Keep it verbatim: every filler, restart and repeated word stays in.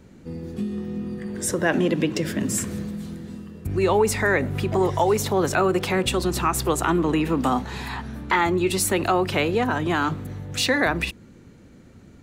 So that made a big difference. We always heard, people have always told us, oh, the Cara Children's Hospital is unbelievable. And you just think, oh, okay, yeah, yeah, sure, I'm sure.